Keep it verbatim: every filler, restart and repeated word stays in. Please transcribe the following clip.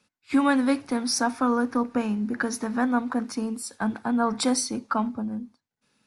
Human victims suffer little pain because the venom contains an analgesic component.